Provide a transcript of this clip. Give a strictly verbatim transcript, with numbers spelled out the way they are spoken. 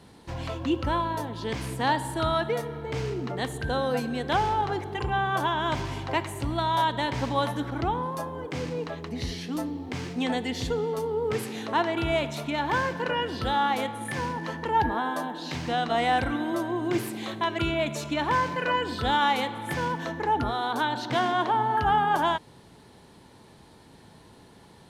И кажется особенный настой медовых трав, как сладок воздух Родины. Дышу, не надышусь, а в речке отражается ромашковая Русь, а в речке отражается ромашковая.